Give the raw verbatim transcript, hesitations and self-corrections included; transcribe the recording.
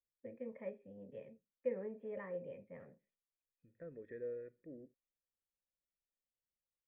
会更开心一点，更容易接纳一点这样子。嗯但我觉得不